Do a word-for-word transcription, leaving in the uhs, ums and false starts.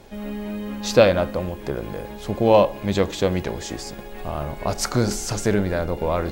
したいなと思ってるんで、そこはめちゃくちゃ見てほしいですね。あの熱くさせるみたいなところある